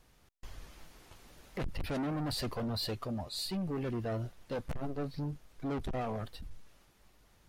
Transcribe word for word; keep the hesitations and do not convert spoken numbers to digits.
Este fenómeno se conoce como singularidad de Brandon-Lutard.